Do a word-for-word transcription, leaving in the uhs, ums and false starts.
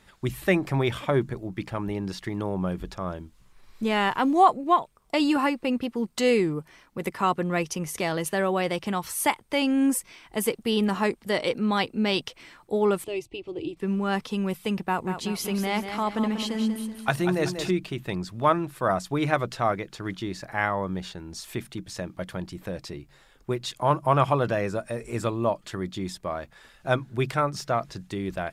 we think and we hope it will become the industry norm over time. Yeah, and what what are you hoping people do with the carbon rating scale? Is there a way they can offset things? Has it been the hope that it might make all of those people that you've been working with think about reducing their carbon emissions? I think there's two key things. One, for us, we have a target to reduce our emissions fifty percent by twenty thirty, which on, on a holiday is a, is a lot to reduce by. Um, we can't start to do that